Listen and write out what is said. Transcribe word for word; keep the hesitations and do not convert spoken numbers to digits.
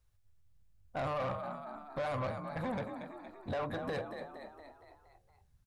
اه، فاهمك. لا بجد.